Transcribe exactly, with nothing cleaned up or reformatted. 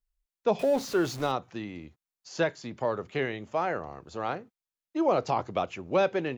The holster's not the sexy part of carrying firearms, right? You want to talk about your weapon and